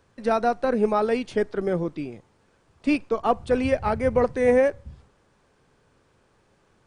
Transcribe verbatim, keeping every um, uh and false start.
ज्यादातर हिमालयी क्षेत्र में होती हैं। ठीक, तो अब चलिए आगे बढ़ते हैं।